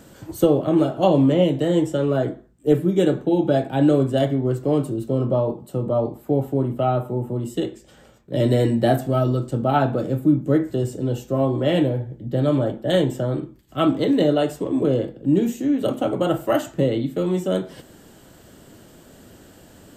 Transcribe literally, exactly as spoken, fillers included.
So I'm like, oh man, dang son, like if we get a pullback, I know exactly where it's going to. It's going about to about four forty-five, four forty-six. And then that's where I look to buy. But if we break this in a strong manner, then I'm like, dang son, I'm in there like swimwear. New shoes, I'm talking about a fresh pair. You feel me, son?